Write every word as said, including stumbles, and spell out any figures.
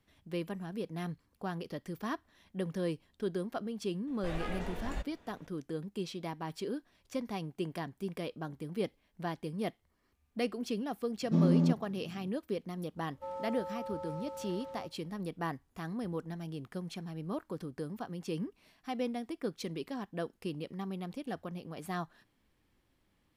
về văn hóa Việt Nam qua nghệ thuật thư pháp. Đồng thời, Thủ tướng Phạm Minh Chính mời nghệ nhân thư pháp viết tặng Thủ tướng Kishida ba chữ chân thành, tình cảm, tin cậy bằng tiếng Việt và tiếng Nhật. Đây cũng chính là phương châm mới trong quan hệ hai nước Việt Nam-Nhật Bản đã được hai thủ tướng nhất trí tại chuyến thăm Nhật Bản tháng mười một năm hai nghìn không trăm hai mươi mốt của Thủ tướng Phạm Minh Chính. Hai bên đang tích cực chuẩn bị các hoạt động kỷ niệm năm mươi năm thiết lập quan hệ ngoại giao